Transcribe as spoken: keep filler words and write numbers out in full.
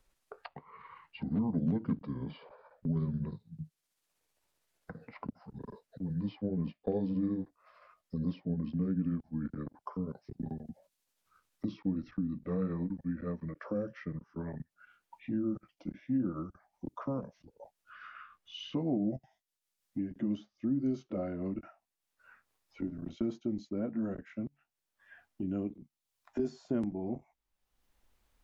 So we were to look at this when, let's go for that, when this one is positive and this one is negative, we have current flow this way through the diode. We have an attraction from here to here for current flow. So it goes through this diode, through the resistance that direction. You know, this symbol